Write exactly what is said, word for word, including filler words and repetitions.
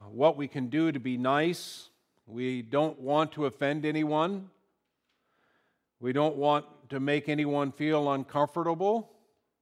what we can do to be nice. We don't want to offend anyone. We don't want to make anyone feel uncomfortable.